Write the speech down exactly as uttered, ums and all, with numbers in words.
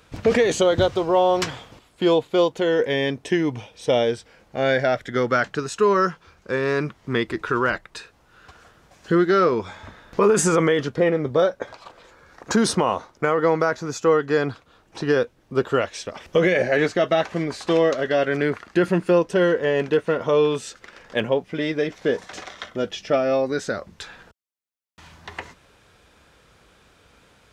Okay, so I got the wrong fuel filter and tube size. I have to go back to the store and make it correct. Here we go. Well, this is a major pain in the butt. Too small. Now we're going back to the store again to get the correct stuff. Okay, I just got back from the store. I got a new different filter and different hose, and hopefully they fit. Let's try all this out.